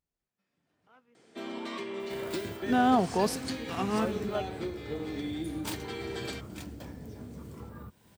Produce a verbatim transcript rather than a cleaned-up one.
Não, com... Ai.